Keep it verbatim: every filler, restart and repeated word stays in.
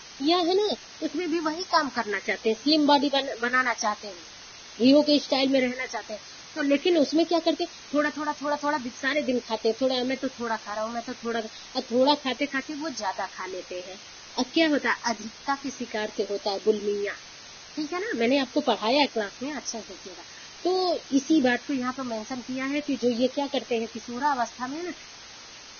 किया है ना, इसमें भी वही काम करना चाहते हैं, स्लिम बॉडी बन, बनाना चाहते हैं, हीरो के स्टाइल में रहना चाहते हैं। तो लेकिन उसमें क्या करते, थोड़ा थोड़ा थोड़ा थोड़ा सारे दिन खाते हैं, थोड़ा मैं तो थोड़ा खा रहा हूँ, मैं तो थोड़ा, और थोड़ा खाते खाते वो ज्यादा खा लेते हैं। और क्या होता है, अधिकता के शिकार से होता है बुलिमिया। ठीक है ना, मैंने आपको पढ़ाया है क्लास में, अच्छा सोचिएगा। तो इसी बात को यहाँ पर मेंशन किया है कि जो ये क्या करते हैं किशोरावस्था में ना,